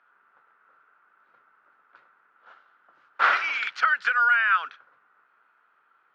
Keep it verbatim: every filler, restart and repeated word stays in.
He turns it around.